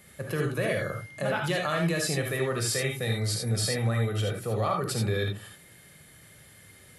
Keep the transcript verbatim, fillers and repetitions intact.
that they're there. And I, yet I'm guessing if they were to say things in the same language that Phil Robertson did,